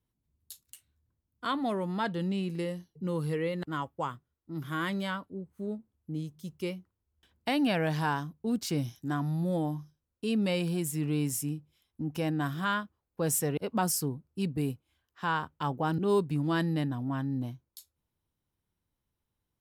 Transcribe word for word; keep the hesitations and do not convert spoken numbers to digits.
A mụrụ mmadụ niile n'ohere nakwa nha anya ukwu na ikike. E nyere ha uche na mmụọ ime ihe ziri ezi nke na ha kwesịrị ịkpaso ibe ha agwa n'obi nwanne na nwanne.